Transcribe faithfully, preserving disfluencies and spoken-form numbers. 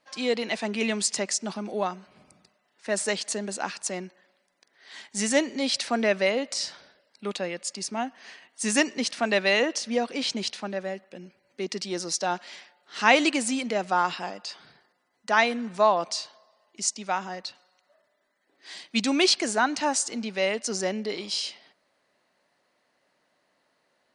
Habt ihr den Evangeliumstext noch im Ohr? Vers sechzehn bis achtzehn. Sie sind nicht von der Welt, Luther jetzt diesmal, sie sind nicht von der Welt, wie auch ich nicht von der Welt bin, betet Jesus da. Heilige sie in der Wahrheit. Dein Wort ist die Wahrheit. Wie du mich gesandt hast in die Welt, so sende ich